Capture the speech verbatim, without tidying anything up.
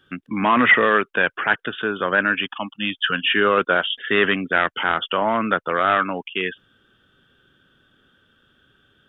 monitor the practices of energy companies to ensure that savings are passed on, that there are no cases